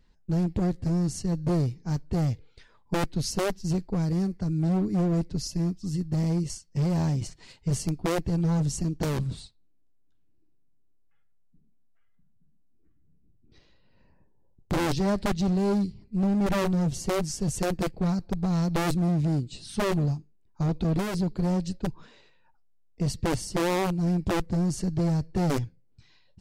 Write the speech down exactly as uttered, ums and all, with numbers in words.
na importância de até oitocentos e quarenta mil e oitocentos e dez reais e cinquenta e nove centavos. Projeto de Lei número novecentos e sessenta e quatro barra dois mil e vinte. Súmula. Autoriza o crédito especial na importância de até